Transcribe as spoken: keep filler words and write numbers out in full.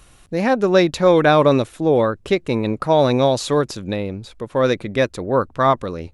They had to lay Toad out on the floor, kicking and calling all sorts of names, before they could get to work properly.